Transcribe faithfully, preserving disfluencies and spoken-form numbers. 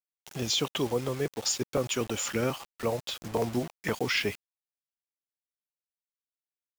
Il est surtout renommé pour ses peintures de fleurs, plantes, bambous et rochers.